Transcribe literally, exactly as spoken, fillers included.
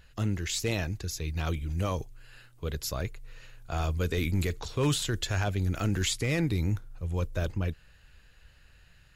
understand, to say now you know what it's like, uh, but that you can get closer to having an understanding of what that might